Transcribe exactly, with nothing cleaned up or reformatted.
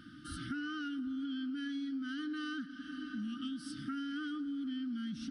أصحاب الميمنة وأصحاب